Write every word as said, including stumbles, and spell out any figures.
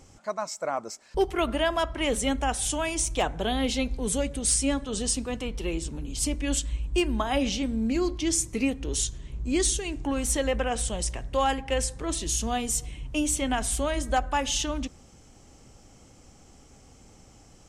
cadastradas. O programa apresenta ações que abrangem os oitocentos e cinquenta e três municípios e mais de mil distritos. Isso inclui celebrações católicas, procissões, encenações da Paixão de